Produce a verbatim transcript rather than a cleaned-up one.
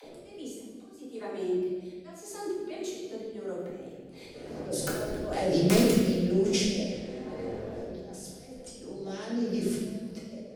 è vista positivamente dal sessantadue per cento degli europei. Lo scopo è di mettere in luce aspetti umani di